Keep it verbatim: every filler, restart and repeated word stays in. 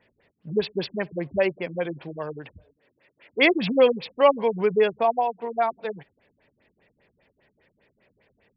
just to simply take Him at His word. Israel struggled with this all throughout their